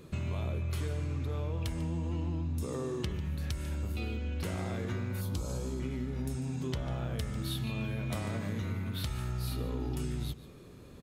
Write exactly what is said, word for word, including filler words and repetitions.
My candle burned, the dying flame blinds my eyes, so is